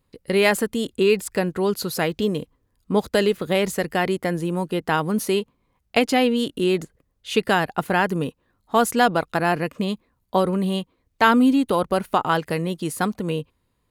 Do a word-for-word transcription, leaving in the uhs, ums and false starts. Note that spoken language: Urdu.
ریاستی ایڈز کنٹرول سوسائٹی نے مختلف غیر سرکاری تنظیموں کے تعاون سے ایچ آئی وی ایڈز شکار افراد میں حوصلہ برقرار رکھنے اور انہیں تعمیری طور پر فعال کرنے کی سمت میں